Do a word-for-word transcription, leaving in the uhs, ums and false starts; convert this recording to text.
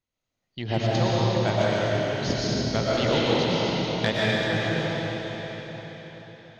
You have told about your about the old and